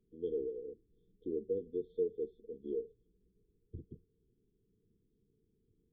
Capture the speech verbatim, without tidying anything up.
middleware to above the surface of the Earth.